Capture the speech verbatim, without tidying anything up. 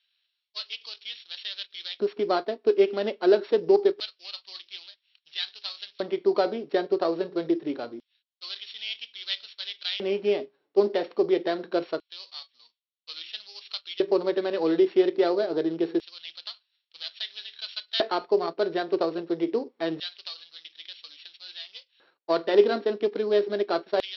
और एक होती है वैसे अगर पीवाईक्यूज की बात है तो एक मैंने अलग से दो पेपर और अपलोड किए हुए jam two thousand twenty two का भी, jam two thousand twenty three का भी। तो अगर किसी ने ये कि पीवाईक्यूज पहले ट्राई नहीं किए हैं तो उन टेस्ट को भी अटेम्प्ट कर सकते हो आप लोग। सॉल्यूशन वो उसका पीडीएफ फॉर्मेट में मैंने ऑलरेडी शेयर किया हुआ है, अगर इनके किसी को नहीं पता तो वेबसाइट विजिट कर सकता है, आपको वहां पर jam two thousand twenty two and jam two thousand twenty three के सॉल्यूशंस मिल जाएंगे। और टेलीग्राम चैनल के ऊपर मैंने काफी सारी